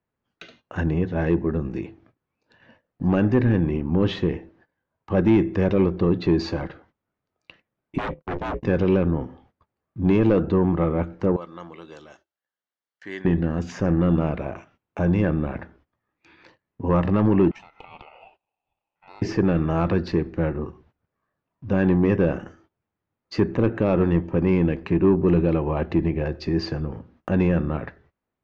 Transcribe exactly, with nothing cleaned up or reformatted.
అని రాయబడింది. మందిరాన్ని మోషే పది తెరలతో చేశాడు. ఈ పది తెరలను నీల ధూమ్ర రక్తవర్ణములు గల పేనిన సన్ననార అని అన్నాడు. వర్ణములు చేసిన నార చెప్పాడు. దాని మీద చిత్రకారుని పని అయిన కెరూబులు గల వాటినిగా చేశాను అని అన్నాడు.